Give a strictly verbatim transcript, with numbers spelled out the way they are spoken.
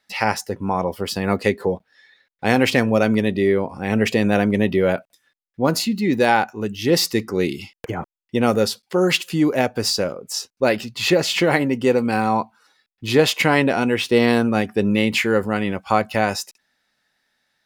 fantastic model for saying, okay, cool. I understand what I'm going to do. I understand that I'm going to do it. Once you do that logistically, yeah. you know, those first few episodes, like just trying to get them out, just trying to understand like the nature of running a podcast,